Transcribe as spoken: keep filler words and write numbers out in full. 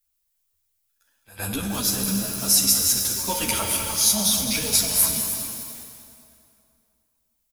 La demoiselle assiste à cette chorégraphie sans songer à s'enfuir.